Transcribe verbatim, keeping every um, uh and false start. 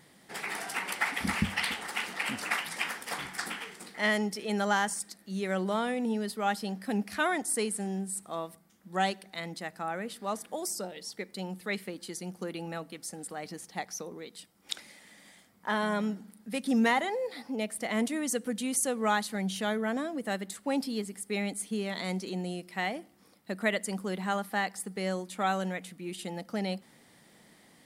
And in the last year alone, he was writing concurrent seasons of Rake and Jack Irish, whilst also scripting three features, including Mel Gibson's latest Hacksaw Ridge. Um, Vicky Madden, next to Andrew, is a producer, writer and showrunner with over twenty years' experience here and in the U K. Her credits include Halifax, The Bill, Trial and Retribution, The Clinic.